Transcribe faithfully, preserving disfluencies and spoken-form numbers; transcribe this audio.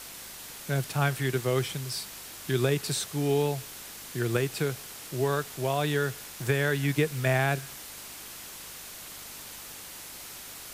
You don't have time for your devotions. You're late to school. You're late to work. While you're there, you get mad.